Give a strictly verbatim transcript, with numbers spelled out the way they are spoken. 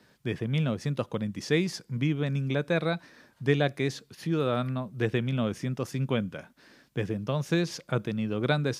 Desde mil novecientos cuarenta y seis vive en Inglaterra, de la que es ciudadano desde mil novecientos cincuenta. Desde entonces ha tenido grandes